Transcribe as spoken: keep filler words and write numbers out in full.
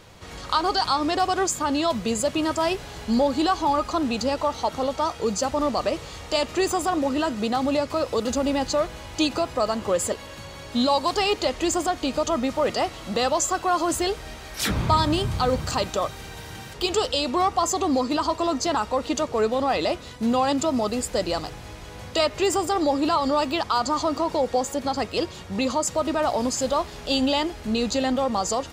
আনহাতে আহমেদাবাদৰ স্থানীয় বিজেপি নেতাই মহিলা সংৰক্ষণ বিধেয়কৰ সফলতা উদযাপনৰ বাবে তেত্ৰিশ হাজাৰ মহিলাক বিনামূলীয়াকৈ উদ্বোধনী মেচৰ টিকট প্ৰদান কৰিছিল লগতে এই তেত্ৰিশ হাজাৰ টিকটৰ বিপৰীতে ব্যৱস্থা কৰা হৈছিল পানী আৰু খাদ্যৰ কিন্তু এইবোৰৰ পাছতো মহিলাসকলক যেন আকৰ্ষিত কৰিব নোৱাৰিলে নৰেন্দ্ৰ মোদী ষ্টেডিয়ামে তেত্ৰিশ হাজাৰ মহিলা অনুৰাগীৰ আধা সংখ্যক উপস্থিত নাথাকিল বৃহস্পতিবাৰে অনুষ্ঠিত ইংলেণ্ড নিউজিলেণ্ডৰ মাজত